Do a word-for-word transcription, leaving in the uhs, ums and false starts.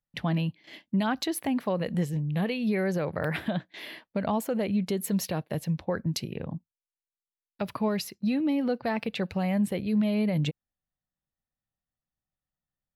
twenty, not just thankful that this nutty year is over, but also that you did some stuff that's important to you. Of course, you may look back at your plans that you made and